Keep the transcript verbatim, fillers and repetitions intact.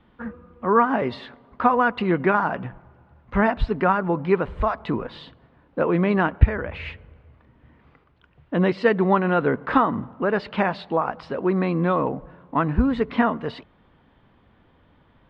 Arise, call out to your God. Perhaps the God will give a thought to us, that we may not perish. And they said to one another, Come, let us cast lots, that we may know on whose account this